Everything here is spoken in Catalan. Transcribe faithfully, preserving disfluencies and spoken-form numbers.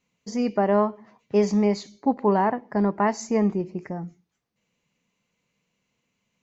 La hipòtesi, però, és més popular que no pas científica.